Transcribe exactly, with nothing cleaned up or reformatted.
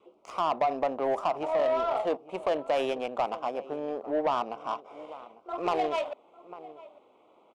ค่ะบอลบอลรู้ค่ะพี่เฟิร์นคือพี่เฟิร์นใจเย็นๆก่อนนะคะอย่าเพิ่งวู่วามนะคะมันมัน